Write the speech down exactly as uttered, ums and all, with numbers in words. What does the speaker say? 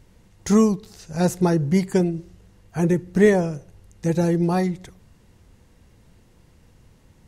truth as my beacon, and a prayer that I might